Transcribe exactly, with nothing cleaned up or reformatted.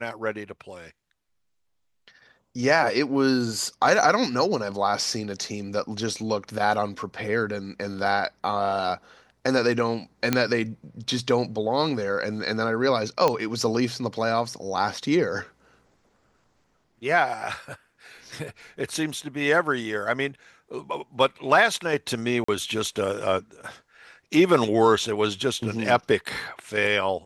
not ready to play. Yeah, it was. I, I don't know when I've last seen a team that just looked that unprepared and and that uh and that they don't and that they just don't belong there. And and then I realized, oh, it was the Leafs in the playoffs last year. Yeah, it seems to be every year. I mean, but last night to me was just a, a even worse. It was just an mm-hmm. epic fail